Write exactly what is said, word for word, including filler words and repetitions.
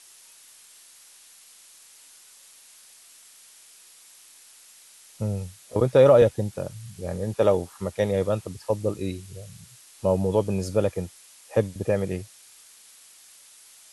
إمم. طب أنت إيه رأيك أنت؟ يعني أنت لو في مكاني هيبقى أنت بتفضّل إيه؟ يعني لو الموضوع بالنسبة لك أنت، تحب تعمل إيه؟